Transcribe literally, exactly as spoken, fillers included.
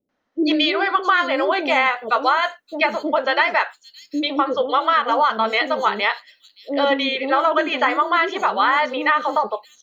ยินดีด้วยมากๆเลยนะเว้ยแกแบบว่าแกสมควรจะได้แบบมีความสุขมากๆแล้วอะตอนเนี้ยจังหวะเนี้ยเออดีแล้วเราก็ดีใจมากๆที่แบบว่านีน่าเขาตอบตก